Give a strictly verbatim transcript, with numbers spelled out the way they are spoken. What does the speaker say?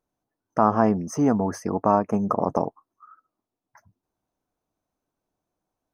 但係唔知有無小巴經嗰度